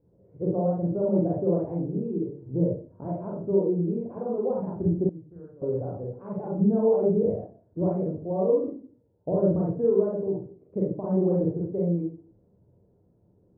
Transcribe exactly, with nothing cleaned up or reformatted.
It's all like in some ways I feel like I need this. I absolutely need, I don't know what happens to me spiritually without this. I have no idea. Do I implode? Or is my theoretical can find a way to sustain me?